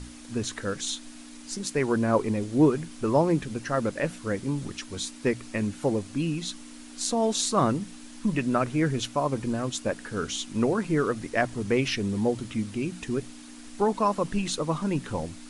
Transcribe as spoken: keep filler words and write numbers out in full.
this curse, since they were now in a wood belonging to the tribe of Ephraim, which was thick and full of bees. Saul's son, who did not hear his father denounce that curse, nor hear of the approbation the multitude gave to it, broke off a piece of a honeycomb,